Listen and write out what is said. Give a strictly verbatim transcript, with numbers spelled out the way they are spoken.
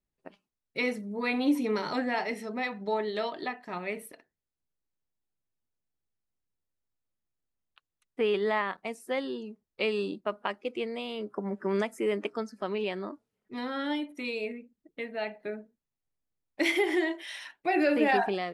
Es buenísima, o sea, eso me voló la cabeza. Sí, la, es el, el papá que tiene como que un accidente con su familia, ¿no? Ay, sí, exacto. Pues, o Sí, sea, sí, sí, la